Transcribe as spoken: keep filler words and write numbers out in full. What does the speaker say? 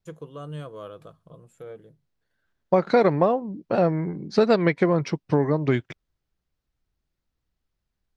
kullanıyor bu arada. Onu söyleyeyim. Bakarım ama ben, zaten Mac'e ben çok program da